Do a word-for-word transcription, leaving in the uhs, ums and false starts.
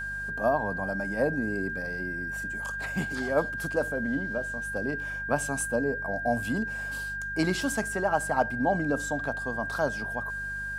Je pars dans la Mayenne et ben, c'est dur. Et hop, toute la famille va s'installer va s'installer en, en ville. Et les choses s'accélèrent assez rapidement. En mille neuf cent quatre-vingt-treize, je crois.